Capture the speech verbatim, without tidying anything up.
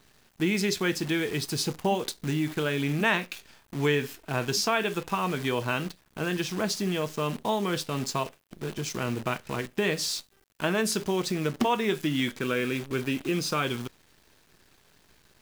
the easiest way to do it is to support the ukulele neck with uh, the side of the palm of your hand, and then just resting your thumb almost on top, but just round the back like this, and then supporting the body of the ukulele with the inside of the